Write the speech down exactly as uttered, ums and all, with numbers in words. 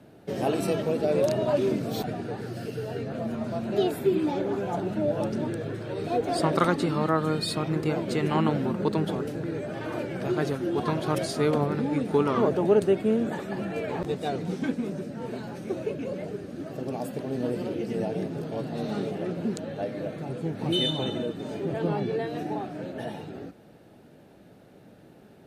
खाली से कोई जावे संतरागाछी हावड़ार शट निते जाচ্ছে नौ নম্বর প্রথম শট দেখা যাক প্রথম শট সেভ হবে নাকি গোল হবে কত করে দেখি তখন আস্তে করে ধরে যে আগে কথা